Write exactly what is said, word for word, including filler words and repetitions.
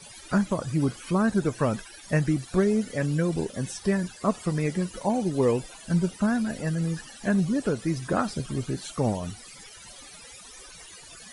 I thought he would fly to the front and be brave and noble and stand up for me against all the world and defy my enemies and wither these gossips with his scorn.